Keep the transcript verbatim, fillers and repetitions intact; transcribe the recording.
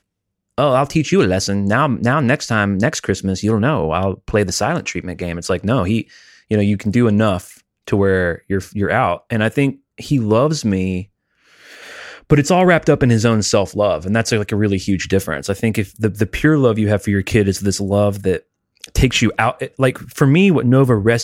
oh, I'll teach you a lesson. Now, now next time, next Christmas, you'll know I'll play the silent treatment game. It's like, no, he, you know, you can do enough to where you're, you're out. And I think he loves me, but it's all wrapped up in his own self-love. And that's like a really huge difference. I think if the, the pure love you have for your kid is this love that takes you out, like for me, what Nova res-